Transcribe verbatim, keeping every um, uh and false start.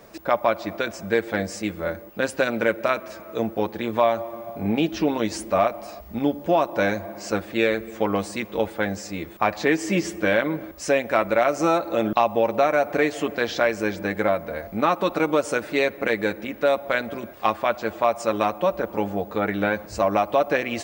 capacități defensive. Este îndreptat împotriva niciunui stat, nu poate să fie folosit ofensiv. Acest sistem se încadrează în abordarea trei sute șaizeci de grade. NATO trebuie să fie pregătită pentru a face față la toate provocările sau la toate riscurile